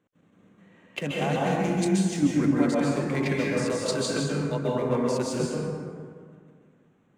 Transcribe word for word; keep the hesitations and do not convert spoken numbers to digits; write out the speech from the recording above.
Can I be used to request invocation of the subsystem on the remote system?